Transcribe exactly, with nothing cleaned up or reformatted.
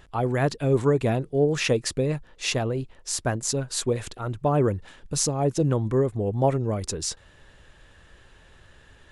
I read over again all Shakespeare, Shelley, Spenser, Swift and Byron, besides a number of more modern writers.